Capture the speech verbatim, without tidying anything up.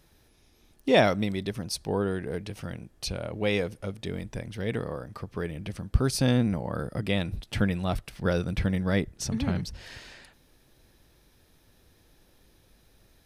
Yeah, maybe a different sport or a different uh, way of, of doing things, right? Or, or incorporating a different person, or again, turning left rather than turning right sometimes. Mm-hmm.